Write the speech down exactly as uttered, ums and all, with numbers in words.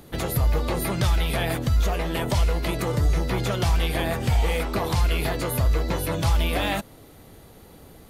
जो सबको सुनानी है, चलने वालों की तो रूह भी जलानी है। एक कहानी है जो सबको सुनानी है।